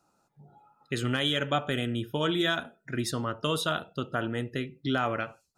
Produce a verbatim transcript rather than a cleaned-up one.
Es una hierba perennifolia, rizomatosa, totalmente glabra.